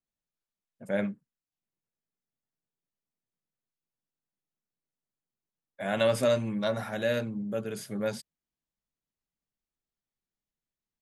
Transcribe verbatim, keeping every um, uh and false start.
فاهم؟ يعني انا مثلا انا حاليا بدرس في ماس.